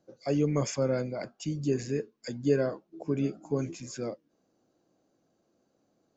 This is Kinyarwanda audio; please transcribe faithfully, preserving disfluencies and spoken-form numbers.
ayo mafaranga atigeze agera kuri konti zabo.